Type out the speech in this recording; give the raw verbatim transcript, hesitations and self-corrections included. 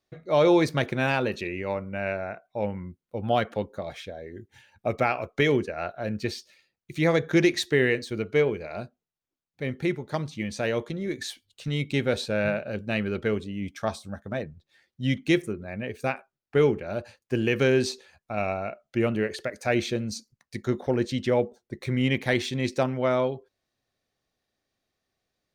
I always make an analogy on uh, on on my podcast show about a builder, and just if you have a good experience with a builder, then people come to you and say, "Oh, can you ex- can you give us a, a name of the builder you trust and recommend?" You'd give them then if that builder delivers uh, beyond your expectations, the good quality job, the communication is done well.